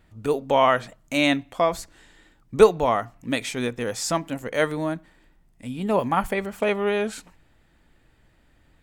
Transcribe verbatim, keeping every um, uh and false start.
Built Bars and Puffs. Built Bar, make sure that there is something for everyone. And you know what my favorite flavor is?